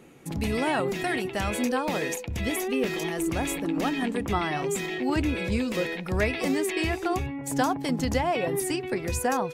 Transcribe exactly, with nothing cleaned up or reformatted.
Below thirty thousand dollars. This vehicle has less than one hundred miles. Wouldn't you look great in this vehicle? Stop in today and see for yourself.